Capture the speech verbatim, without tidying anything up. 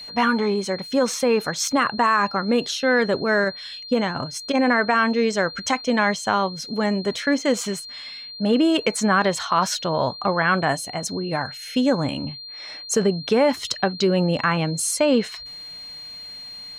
boundaries or to feel safe or snap back or make sure that we're, you know, standing our boundaries or protecting ourselves, when the truth is, is maybe it's not as hostile around us as we are feeling. So the gift of doing the I am safe